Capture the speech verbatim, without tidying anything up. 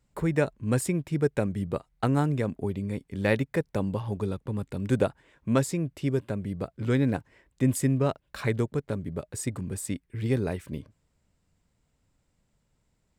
ꯑꯩꯈꯣꯏꯗ ꯃꯁꯤꯡ ꯊꯤꯕ ꯇꯝꯕꯤꯕ ꯑꯉꯥꯡ ꯌꯥꯝ ꯑꯣꯏꯔꯤꯉꯩ ꯂꯥꯏꯔꯤꯛꯀ ꯇꯝꯕ ꯍꯧꯒꯠꯂꯛꯄ ꯃꯇꯝꯗꯨꯗ ꯃꯁꯤꯡ ꯊꯤꯕ ꯇꯝꯕꯤꯕ ꯂꯣꯏꯅꯅ ꯇꯤꯟꯁꯤꯟꯕ ꯈꯥꯏꯗꯣꯛꯄ ꯇꯝꯕꯤꯕ ꯑꯁꯤꯒꯨꯝꯕꯁꯤ ꯔꯤꯌꯦꯜ ꯂꯥꯏꯐꯅꯤ꯫